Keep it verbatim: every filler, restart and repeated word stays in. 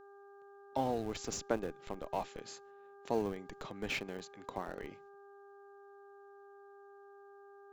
All were suspended from the office following the Commissioner's inquiry.